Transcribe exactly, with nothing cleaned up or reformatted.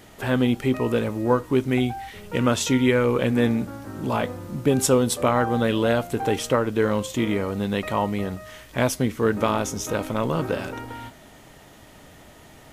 how many people that have worked with me in my studio and then like been so inspired when they left that they started their own studio, and then they call me and ask me for advice and stuff, and I love that.